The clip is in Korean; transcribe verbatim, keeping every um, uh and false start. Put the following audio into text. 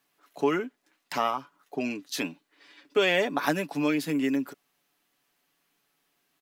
골다공증, 뼈에 많은 구멍이 생기는 그